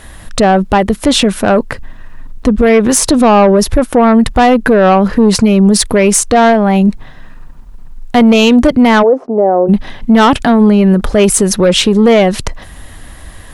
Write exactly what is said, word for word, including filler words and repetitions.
of by the fisher folk. The bravest of all was performed by a girl whose name was Grace Darling, a name that now is known not only in the places where she lived,